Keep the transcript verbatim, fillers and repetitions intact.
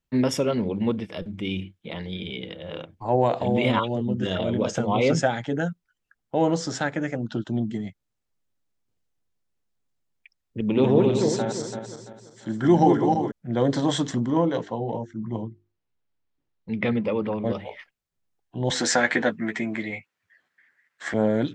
مثلا ولمدة قد ايه يعني؟ آه، هو هو ليها هو عدد لمدة آه، حوالي وقت مثلا نص معين؟ ساعة كده. هو نص ساعة كده كان ب تلتمية جنيه. البلو هول. نص ساعة في البلو هول، لو انت تقصد في البلو هول فهو اه في البلو هول. جامد أوي ده والله. نص ساعة كده ب ميتين جنيه. ف